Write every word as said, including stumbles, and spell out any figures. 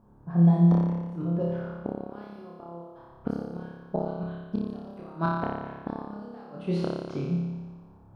很难怎么对。我妈也有把我，不是我妈，我的妈，经常会给我妈，然后她就带我去射精。